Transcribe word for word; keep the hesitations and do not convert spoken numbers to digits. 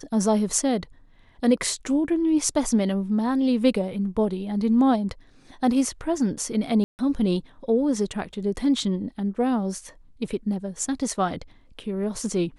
as I have said, an extraordinary specimen of manly vigour in body and in mind, and his presence in any company always attracted attention and roused, if it never satisfied, curiosity.